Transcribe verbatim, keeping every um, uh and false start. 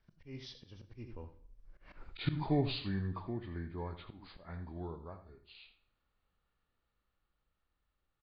Peace is of the people. Too coarsely and cordially do I talk for Angora rabbits.